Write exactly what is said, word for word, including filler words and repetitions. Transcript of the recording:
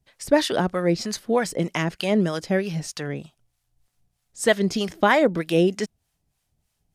Special Operations Force in Afghan military history. seventeenth Fire Brigade